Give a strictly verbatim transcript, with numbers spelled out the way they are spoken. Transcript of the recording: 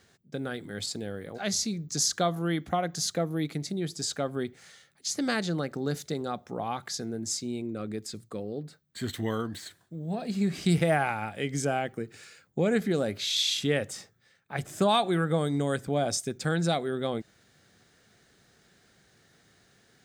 the nightmare scenario. I see discovery, product discovery, continuous discovery. I just imagine like lifting up rocks and then seeing nuggets of gold. Just worms. What you, yeah, exactly. What if you're like, shit, I thought we were going northwest. It turns out we were going